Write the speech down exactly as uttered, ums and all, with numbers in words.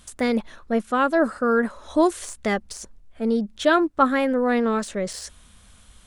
Then my father heard hoof steps, and he jumped behind the rhinoceros.